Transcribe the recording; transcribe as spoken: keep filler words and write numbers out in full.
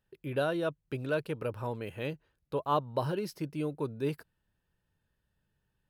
इड़ा या पिंगला के प्रभाव में हैं तो आप बाहरी स्थितियों को देख